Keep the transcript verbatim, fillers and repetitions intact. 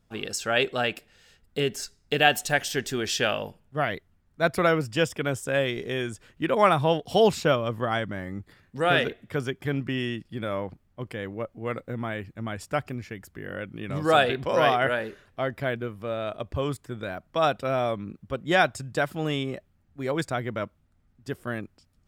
obvious, right? Like it's it adds texture to a show. Right. That's what I was just going to say is you don't want a whole whole show of rhyming. Right. Because it, it can be, you know, okay, what what am I am I stuck in Shakespeare? And you know, right, some people right, are right. are kind of uh, opposed to that. But um, but yeah, to definitely, we always talk about different